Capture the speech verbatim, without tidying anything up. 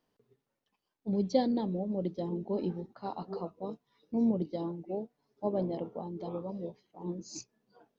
umujyanama w'umuryango Ibuka akaba n'umuryango w'Abanyarwanda baba mu Bufaransa